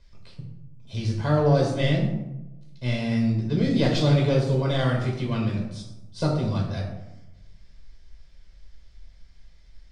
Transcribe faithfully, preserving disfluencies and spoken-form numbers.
He's a paralysed man, and the movie actually only goes for one hour and fifty-one minutes, something like that.